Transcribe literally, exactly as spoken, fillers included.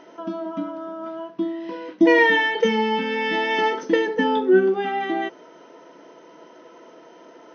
and it's been the ruin.